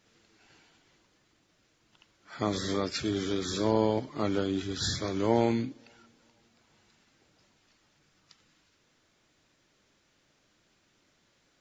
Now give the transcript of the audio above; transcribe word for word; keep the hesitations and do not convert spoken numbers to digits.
حضرت رضا علیه السلام